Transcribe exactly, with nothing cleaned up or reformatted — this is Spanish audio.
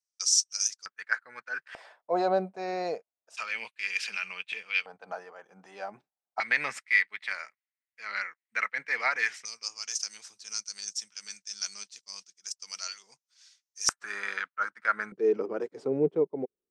las, las discotecas como tal. Obviamente sabemos que es en la noche, obviamente nadie va a ir en día, a menos que, pucha, a ver, de repente bares, ¿no? Los bares también funcionan también simplemente en la noche cuando tú quieres tomar algo. Este, prácticamente los bares que son mucho como